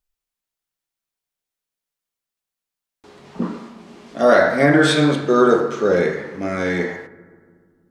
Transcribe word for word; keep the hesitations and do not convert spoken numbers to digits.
All right, Anderson's Bird of Prey, my